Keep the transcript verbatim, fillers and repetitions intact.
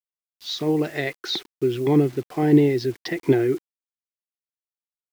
Solar X was one of the pioneers of techno